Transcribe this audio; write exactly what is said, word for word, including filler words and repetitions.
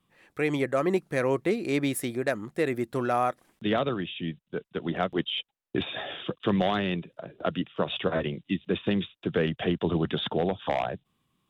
Premier Dominic Perrottet A B C-யிடம் தெரிவித்துள்ளார். The other issue that, that we have, which is from my end a bit frustrating, is there seems to be people who are disqualified